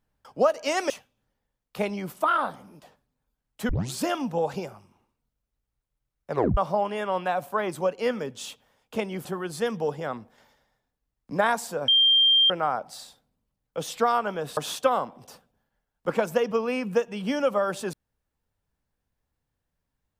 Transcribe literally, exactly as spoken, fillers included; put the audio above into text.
What image can you find to resemble him? And I'm going to hone in on that phrase. What image can you to resemble him? NASA astronauts, astronomers are stumped because they believe that the universe is